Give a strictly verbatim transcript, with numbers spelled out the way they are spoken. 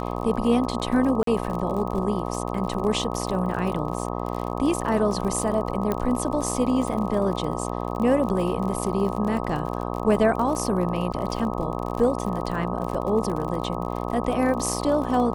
they began to turn away from the old beliefs and to worship stone idols. These idols were set up in their principal cities and villages, notably in the city of Mecca, where there also remained a temple built in the time of the older religion that the Arabs still held